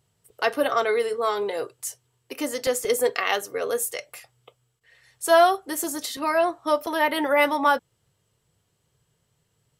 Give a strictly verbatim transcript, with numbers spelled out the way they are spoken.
I put it on a really long note because it just isn't as realistic. So, this is a tutorial. Hopefully I didn't ramble my